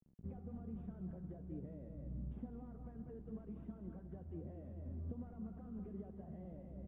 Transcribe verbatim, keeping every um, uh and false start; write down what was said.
क्या तुम्हारी शान घट जाती है? शलवार पहनते हुए तुम्हारी शान घट जाती है, तुम्हारा मकाम गिर जाता है।